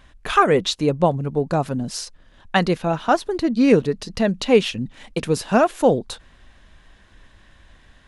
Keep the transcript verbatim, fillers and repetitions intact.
encouraged the abominable governess, and if her husband had yielded to temptation, it was her fault.